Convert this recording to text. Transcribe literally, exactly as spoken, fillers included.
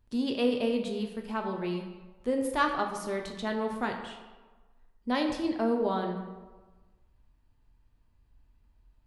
D A A G for cavalry, then staff officer to General French. nineteen oh one.